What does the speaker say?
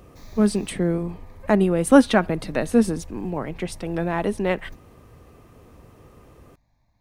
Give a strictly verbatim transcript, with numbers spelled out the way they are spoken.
Wasn't true. Anyways, let's jump into this. This is more interesting than that, isn't it?